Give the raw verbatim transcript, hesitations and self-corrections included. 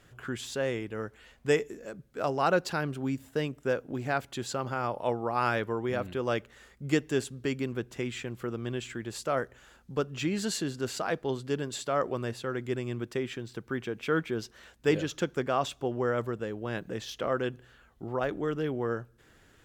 crusade, or they a lot of times we think that we have to somehow arrive, or we have mm. to like get this big invitation for the ministry to start. But Jesus's disciples didn't start when they started getting invitations to preach at churches. They yeah. just took the gospel wherever they went. They started right where they were.